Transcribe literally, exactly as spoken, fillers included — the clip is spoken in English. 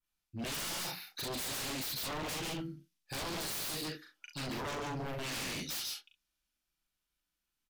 Na contains thorium, hellenistic and Roman remains.